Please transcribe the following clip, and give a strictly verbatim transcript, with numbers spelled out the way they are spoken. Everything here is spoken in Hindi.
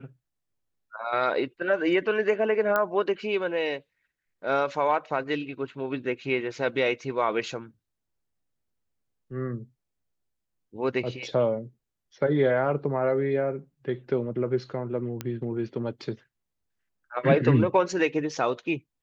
हाँ इतना ये तो नहीं देखा, लेकिन हाँ वो देखी है मैंने। अ, फवाद फाजिल की कुछ मूवीज देखी है, जैसे अभी आई थी वो आवेशम, हम्म। वो देखी है। अच्छा, सही है यार तुम्हारा भी यार। देखते हो मतलब इसका मतलब मूवीज मूवीज तुम अच्छे हाँ भाई, से। तुमने कौन सी देखी थी साउथ की?